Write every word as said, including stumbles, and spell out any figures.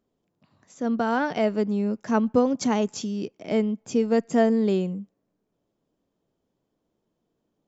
Sembawang Avenue Kampong Chai Chee and Tiverton Lane